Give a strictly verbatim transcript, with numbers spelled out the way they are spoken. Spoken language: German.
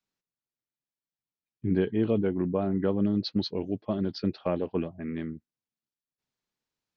In der Ära der globalen Governance muss Europa eine zentrale Rolle einnehmen.